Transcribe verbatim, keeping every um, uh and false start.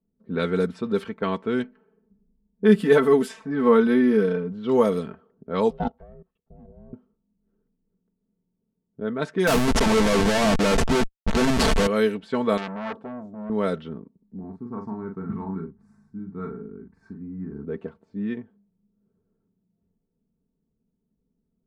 qu'il avait l'habitude de fréquenter et qui avait aussi volé euh, dix jours avant. Alors, le masqué a vu son revolver en plastique qui fera éruption dans le Martins New Agent. Bon, ça, ça semble être un genre de petite euh, épicerie euh, de quartier.